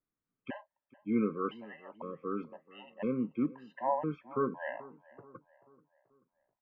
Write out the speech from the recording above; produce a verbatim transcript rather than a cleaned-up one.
University offers in Duke's Scholars Program.